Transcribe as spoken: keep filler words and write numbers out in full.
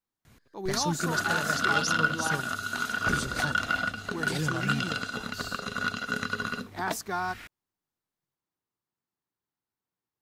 But we also have Asgard Black, where he's leading us. Asgard